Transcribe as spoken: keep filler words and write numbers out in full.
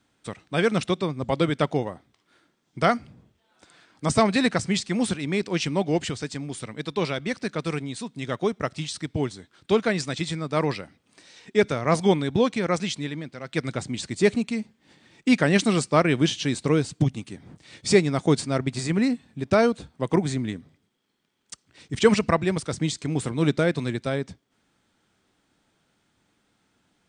Наверное, что-то наподобие такого. Да? На самом деле космический мусор имеет очень много общего с этим мусором. Это тоже объекты, которые не несут никакой практической пользы, только они значительно дороже. Это разгонные блоки, различные элементы ракетно-космической техники и, конечно же, старые вышедшие из строя спутники. Все они находятся на орбите Земли, летают вокруг Земли. И в чем же проблема с космическим мусором? Ну, летает он и летает.